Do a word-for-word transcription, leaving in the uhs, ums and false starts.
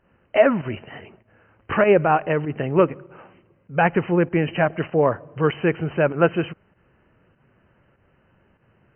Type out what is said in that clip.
Everything. Pray about everything. Look, back to Philippians chapter four, verse six and seven. Let's just